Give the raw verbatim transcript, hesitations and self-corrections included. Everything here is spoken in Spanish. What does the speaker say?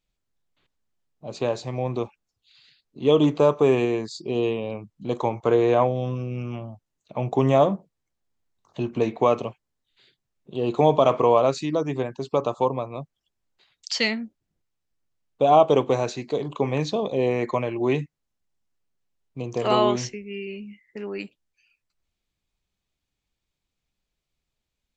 hacia ese mundo. Y ahorita pues eh, le compré a un, a un cuñado el Play cuatro. Y ahí como para probar así las diferentes plataformas, ¿no? Sí. Ah, pero pues así que el comienzo eh, con el Wii, Nintendo Oh, Wii. sí, el Wii.